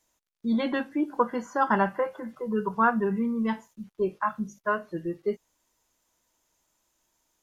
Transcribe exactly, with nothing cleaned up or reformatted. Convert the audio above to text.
Il est depuis professeur à la faculté de droit de l'université Aristote de Thessalonique.